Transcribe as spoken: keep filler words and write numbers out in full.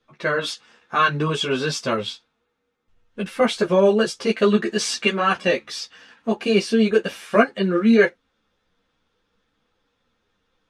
and those resistors. But first of all, let's take a look at the schematics. Okay, so you've got the front and rear